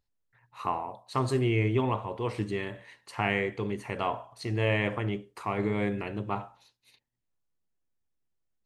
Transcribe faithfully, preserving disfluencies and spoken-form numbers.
好，上次你用了好多时间猜都没猜到，现在换你考一个难的吧。